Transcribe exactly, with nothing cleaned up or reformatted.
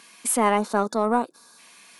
Said I felt alright.